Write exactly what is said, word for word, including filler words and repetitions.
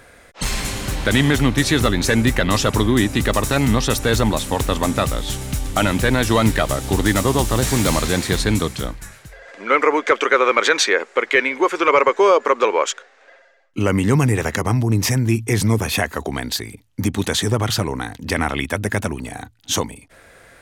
Tenim més notícies de l'incendi que no s'ha produït i que, per tant, no s'ha estès amb les fortes ventades. En antena, Joan Cava, coordinador del telèfon d'emergència cent dotze. No hem rebut cap trucada d'emergència, perquè ningú ha fet una barbacoa a prop del bosc. La millor manera d'acabar amb un incendi és no deixar que comenci. Diputació de Barcelona, Generalitat de Catalunya. Som-hi.